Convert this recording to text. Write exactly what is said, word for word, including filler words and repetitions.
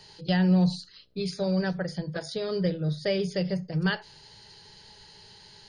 ya nos hizo una presentación de los seis ejes temáticos